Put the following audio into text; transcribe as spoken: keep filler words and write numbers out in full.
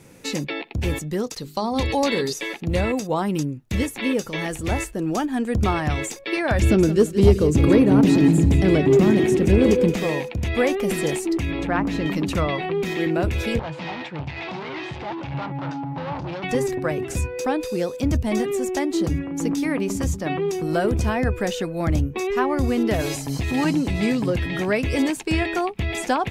It's built to follow orders, no whining. This vehicle has less than one hundred miles. Here are some of this vehicle's great options: electronic stability control, brake assist, traction control, remote keyless entry, rear step bumper, four-wheel disc brakes, front wheel independent suspension, security system, low tire pressure warning, power windows. Wouldn't you look great in this vehicle? Stop